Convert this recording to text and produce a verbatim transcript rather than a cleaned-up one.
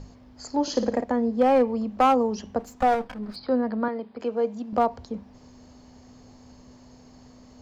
Слушай, братан, я его ебала уже подставил, как бы все нормально, переводи бабки.